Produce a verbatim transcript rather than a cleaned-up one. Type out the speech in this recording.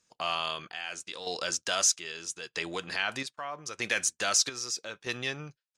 um, as the old as Dusk is, that they wouldn't have these problems. I think that's Dusk's opinion.